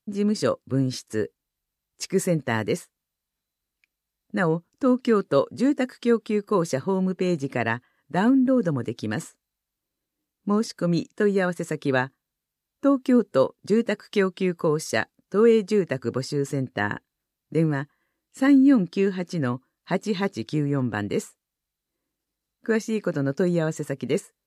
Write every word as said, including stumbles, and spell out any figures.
事務所分室、地区センターです。なお、東京都住宅供給公社ホームページからダウンロードもできます。申し込み問い合わせ先は、東京都住宅供給公社都営住宅募集センター、電話 さんよんきゅうはちのはちはちきゅうよん 番です。詳しいことの問い合わせ先です。